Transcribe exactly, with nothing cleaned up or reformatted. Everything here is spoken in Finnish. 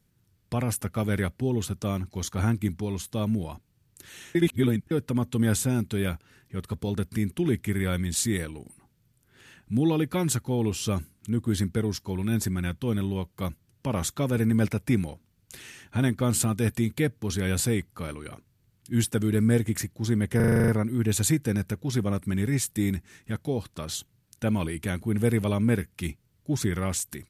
Parasta kaveria puolustetaan, koska hänkin puolustaa mua. Kirjoittamattomia sääntöjä, jotka poltettiin tulikirjaimin sieluun. Mulla oli kansakoulussa, nykyisin peruskoulun ensimmäinen ja toinen luokka, paras kaveri nimeltä Timo. Hänen kanssaan tehtiin kepposia ja seikkailuja. Ystävyyden merkiksi kusimme kerran yhdessä siten, että kusivanat meni ristiin ja kohtas. Tämä oli ikään kuin verivalan merkki, kusirasti.